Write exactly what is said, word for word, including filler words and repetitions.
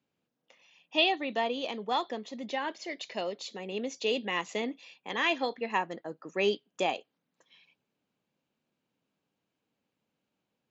Hey, everybody, and welcome to the Job Search Coach. My name is Jade Masson, and I hope you're having a great day.